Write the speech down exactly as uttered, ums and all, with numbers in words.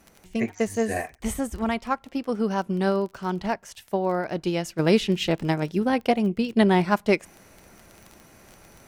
I think exactly. this is this is when I talk to people who have no context for a D S relationship, and they're like, "You like getting beaten," and I have to. Ex-